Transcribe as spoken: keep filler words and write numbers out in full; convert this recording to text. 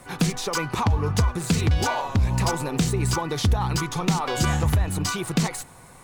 Featuring Paulo Doppel-sieben. Tausend M Cs wollen durchstarten wie Tornados, doch Fans um tiefe Texte